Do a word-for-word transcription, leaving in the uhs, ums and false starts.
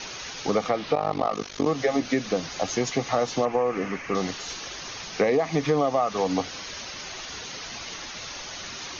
ودخلتها مع دكتور جامد جدا اسسني في حاجه اسمها باور الكترونكس، ريحني فيما بعد والله.